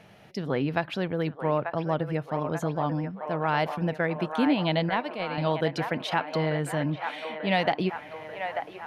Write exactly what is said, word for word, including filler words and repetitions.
You've actually really brought a lot of your followers along the ride from the very beginning and in navigating all the different chapters and, you know, that you